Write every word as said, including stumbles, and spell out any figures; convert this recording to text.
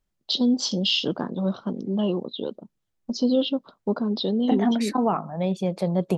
真情实感就会很累，我觉得。而且就是我感觉那但他们一天，上网的那些真的顶